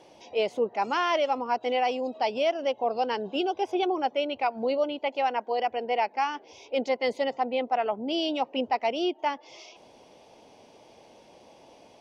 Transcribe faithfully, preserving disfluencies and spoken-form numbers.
eh, Surcamares, vamos a tener ahí un taller de cordón andino que se llama, una técnica muy bonita que van a poder aprender acá, entretenciones también para los niños, pintacaritas.